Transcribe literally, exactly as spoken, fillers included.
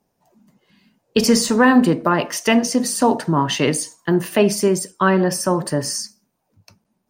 It is surrounded by extensive salt marshes and faces Isla Saltes.